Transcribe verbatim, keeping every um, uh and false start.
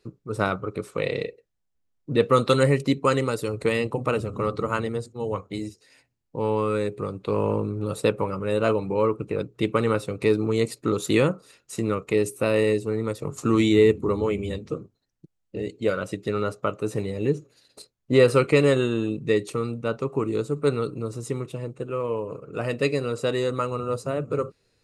O sea, porque fue, de pronto no es el tipo de animación que ve en comparación con otros animes como One Piece o de pronto, no sé, pongámosle Dragon Ball, cualquier tipo de animación que es muy explosiva, sino que esta es una animación fluida y de puro movimiento eh, y ahora sí tiene unas partes geniales. Y eso que en el, de hecho, un dato curioso, pues no, no sé si mucha gente lo, la gente que no se ha leído el manga no lo sabe, pero